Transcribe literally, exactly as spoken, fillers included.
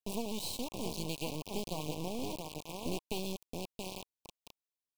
L'évolution des inégalités dans le monde, les pays